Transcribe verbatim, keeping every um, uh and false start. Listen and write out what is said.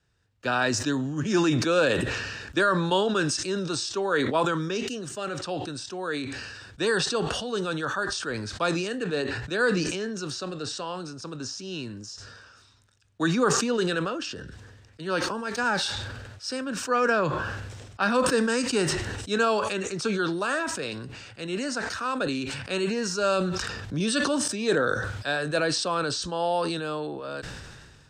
Guys, they're really good. There are moments in the story, while they're making fun of Tolkien's story, they are still pulling on your heartstrings. By the end of it, there are the ends of some of the songs and some of the scenes where you are feeling an emotion. And you're like, oh my gosh, Sam and Frodo, I hope they make it. You know, and, and so you're laughing, and it is a comedy, and it is um, musical theater uh, that I saw in a small, you know, uh,